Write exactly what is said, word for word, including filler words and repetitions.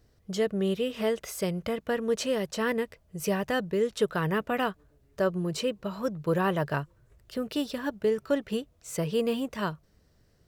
जब मेरे health centre पर मुझे अचानक ज़्यादा बिल चुकाना पड़ा तब मुझे बहुत बुरा लगा क्योंकि यह बिलकुल भी सही नहीं था।